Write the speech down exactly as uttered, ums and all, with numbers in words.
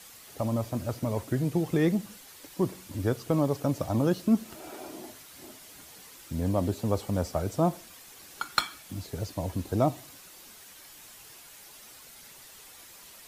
Kann man das dann erstmal auf Küchentuch legen. Gut, und jetzt können wir das Ganze anrichten. Nehmen wir ein bisschen was von der Salsa. Das hier erstmal auf den Teller.